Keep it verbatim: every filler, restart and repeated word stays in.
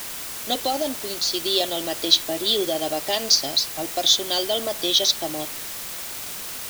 No poden coincidir en el mateix període de vacances el personal del mateix escamot.